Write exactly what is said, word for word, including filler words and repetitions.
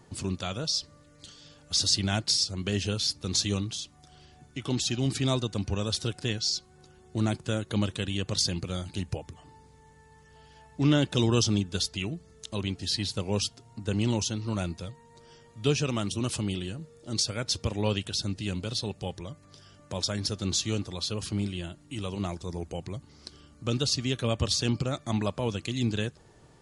enfrontades, assassinats, enveges, tensions, i com si d'un final de temporada es tractés, un acte que marcaria per sempre aquell poble. Una calorosa nit d'estiu, el vint-i-sis d'agost de mil nou-cents noranta, dos germans d'una família, encegats per l'odi que sentien envers el poble, pels anys de tensió entre la seva família i la d'un altre del poble, van decidir acabar per sempre amb la pau d'aquell indret